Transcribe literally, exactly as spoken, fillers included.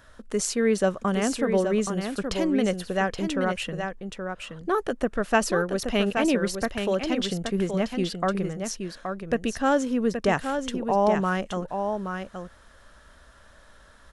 this series of unanswerable reasons for ten minutes without interruption. Not that the professor was paying any respectful attention to his nephew's arguments, but because he was deaf to all my eloquence.